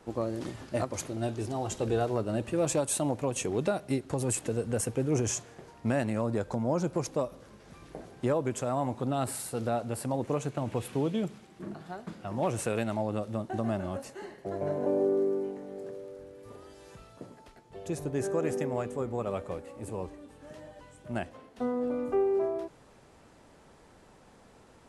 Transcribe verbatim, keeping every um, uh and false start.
u godini. E, pošto ne bi znala što bi radila da ne pjevaš, ja ću samo proći ovuda i pozvat ću te da se pridružiš meni ovdje ako može, pošto je običaj ovamo kod nas da se malo prošetamo po studiju. Može se, Irina, malo do mene ovdje. Čisto da iskoristimo ovaj tvoj boravak ovdje. Izvoli. Ne.